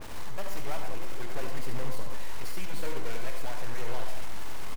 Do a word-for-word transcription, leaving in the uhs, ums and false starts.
Betsy Bradley, who plays Missus Munson, is Steven Soderbergh's ex-wife in real life.